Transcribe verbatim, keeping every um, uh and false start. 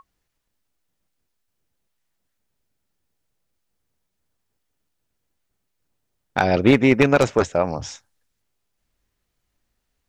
A ver, di, di, di una respuesta, vamos.